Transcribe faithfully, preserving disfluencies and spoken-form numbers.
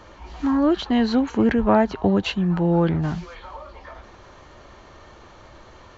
молочный зуб вырывать очень больно